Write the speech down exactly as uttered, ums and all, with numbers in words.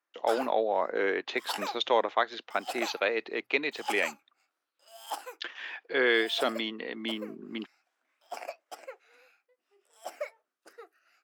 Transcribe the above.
ovenover øh, teksten, så står der faktisk parentes ret øh, genetablering. Øh, så min, min, min